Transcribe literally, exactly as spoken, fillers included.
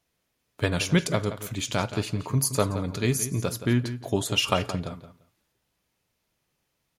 Werner Schmidt erwirbt für die Staatlichen Kunstsammlungen Dresden das Bild "Großer Schreitender".